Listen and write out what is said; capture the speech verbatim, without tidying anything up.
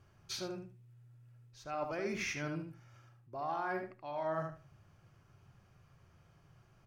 salvation by our